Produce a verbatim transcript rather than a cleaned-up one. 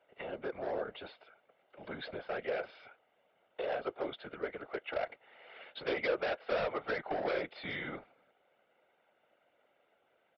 and a bit more just looseness, I guess, as opposed to the regular click track. So there you go. That's um, a very cool way to